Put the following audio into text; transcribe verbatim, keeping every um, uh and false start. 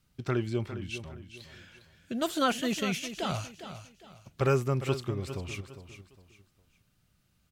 telewizją publiczną. No w znacznej części tak. Prezydent przez kogo stał się?